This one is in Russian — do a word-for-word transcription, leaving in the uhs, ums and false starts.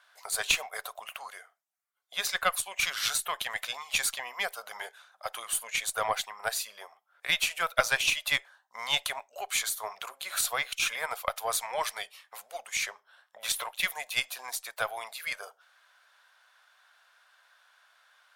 Зачем это культуре? Если, как в случае с жестокими клиническими методами, а то и в случае с домашним насилием, речь идет о защите неким обществом других своих членов от возможной в будущем деструктивной деятельности того индивида,